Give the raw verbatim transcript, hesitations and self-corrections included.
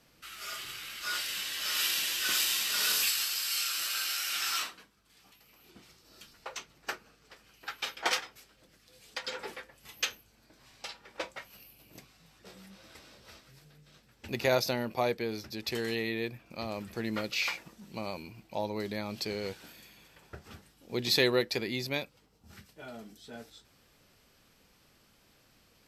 The cast iron pipe is deteriorated um, pretty much um, all the way down to, what'd you say, Rick, to the easement? Um, Seth's.